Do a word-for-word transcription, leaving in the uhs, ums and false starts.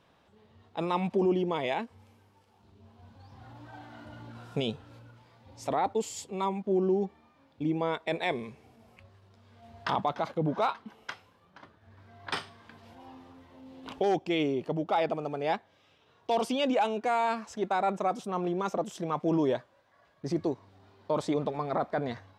enam puluh lima ya. Nih, seratus enam puluh lima nm. Apakah kebuka? Oke, kebuka ya teman-teman ya. Torsinya di angka sekitaran seratus enam puluh lima, seratus lima puluh ya. Di situ torsi untuk mengeratkannya.